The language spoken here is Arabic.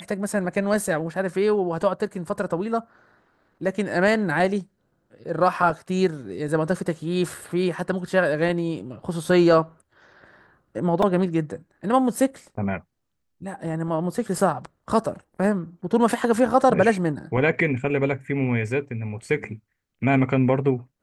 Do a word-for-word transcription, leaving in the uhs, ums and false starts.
محتاج مثلا مكان واسع ومش عارف ايه، وهتقعد تركن فتره طويله، لكن امان عالي، الراحه كتير، زي ما قلت لك في تكييف، في حتى ممكن تشغل اغاني خصوصيه، الموضوع جميل جدا. انما الموتوسيكل تمام. لا، يعني م- الموتوسيكل صعب، خطر، فاهم؟ وطول ما في حاجه فيها خطر بلاش ماشي، منها. ولكن خلي بالك في مميزات ان الموتوسيكل مهما كان برضو